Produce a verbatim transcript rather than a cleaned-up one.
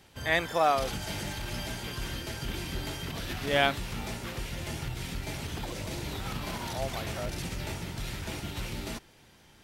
And Cloud. Yeah. Oh my god.